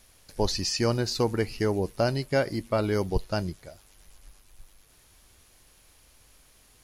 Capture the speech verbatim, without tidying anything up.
Exposiciones sobre geobotánica y paleobotánica.